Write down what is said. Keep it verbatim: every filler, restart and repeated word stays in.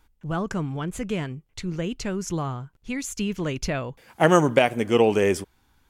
Welcome once again to Lehto's Law. Here's Steve Lehto. I remember back in the good old days,